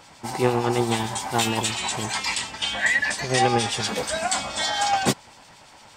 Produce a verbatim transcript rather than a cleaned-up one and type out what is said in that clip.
yung ano niya, camera. Ito naman siya.